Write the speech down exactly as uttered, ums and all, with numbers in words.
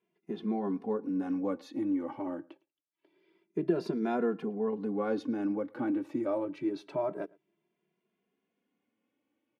is more important than what's in your heart. It doesn't matter to worldly wise men what kind of theology is taught at